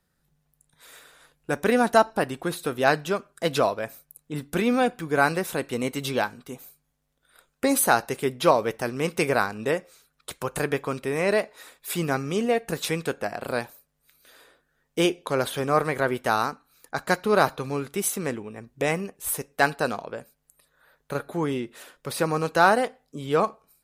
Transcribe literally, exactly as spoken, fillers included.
La prima tappa di questo viaggio è Giove, il primo e più grande fra i pianeti giganti. Pensate che Giove è talmente grande che potrebbe contenere fino a milletrecento terre e, con la sua enorme gravità, ha catturato moltissime lune, ben settantanove, tra cui possiamo notare Io,